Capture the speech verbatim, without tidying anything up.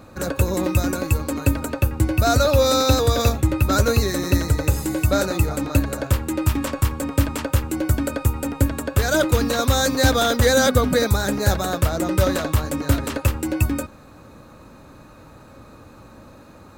Bambiera con que maña bamba,